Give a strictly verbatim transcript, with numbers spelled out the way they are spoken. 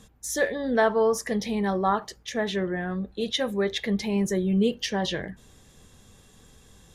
Certain levels contain a locked treasure room, each of which contains a unique treasure.